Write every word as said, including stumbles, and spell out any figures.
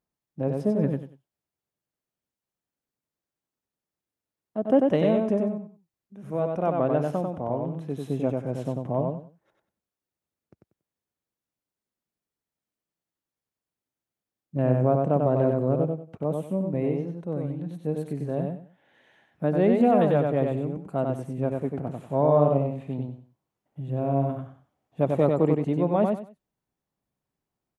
Deve ser mesmo. Até tem, eu tenho. Vou a trabalho a São Paulo. Não sei se você já foi a São Paulo. É, vou a trabalho agora. Próximo mês eu tô indo, se Deus quiser. Mas aí já, já viajei um bocado, assim, já fui pra fora, enfim. Já, já fui a Curitiba, mas